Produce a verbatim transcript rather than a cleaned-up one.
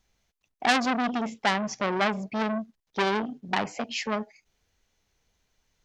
L G B T stands for lesbian, gay, bisexual,